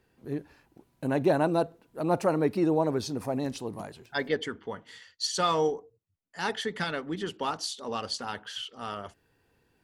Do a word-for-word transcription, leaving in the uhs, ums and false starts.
And again, I'm not I'm not trying to make either one of us into financial advisors. I get your point. So actually kind of, we just bought a lot of stocks uh,